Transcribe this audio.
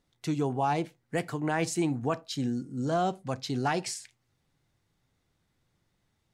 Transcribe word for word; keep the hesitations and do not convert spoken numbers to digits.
to your wife, recognizing what she loves, what she likes.